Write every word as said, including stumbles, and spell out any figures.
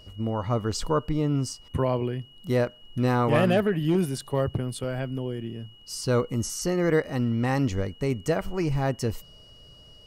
more hover scorpions. Probably. Yep. Now, yeah, um, I never used the scorpion, so I have no idea. So Incinerator and Mandrake, they definitely had to